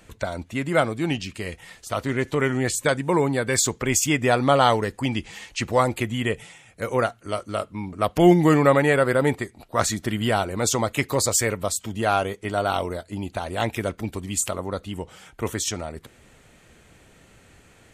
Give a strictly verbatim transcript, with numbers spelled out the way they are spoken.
importanti. Ed Ivano Dionigi, che è stato il rettore dell'Università di Bologna, adesso presiede Alma Laura e quindi ci può anche dire, eh, ora la, la, la pongo in una maniera veramente quasi triviale, ma insomma, che cosa serve a studiare e la laurea in Italia, anche dal punto di vista lavorativo professionale?